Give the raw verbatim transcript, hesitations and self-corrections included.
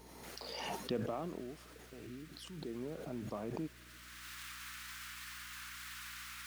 Der Bahnhof erhielt Zugänge an beiden